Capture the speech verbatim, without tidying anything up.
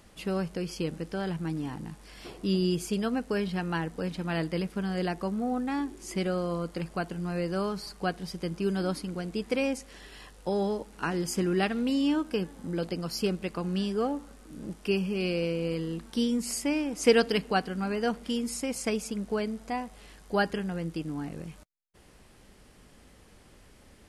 Yo estoy siempre, todas las mañanas. Y si no, me pueden llamar, pueden llamar al teléfono de la comuna, cero tres cuatro nueve dos, cuatro siete uno, dos cinco tres, o al celular mío, que lo tengo siempre conmigo, que es el quince, cero tres cuatro nueve dos, quince, seiscientos cincuenta, cuatrocientos noventa y nueve.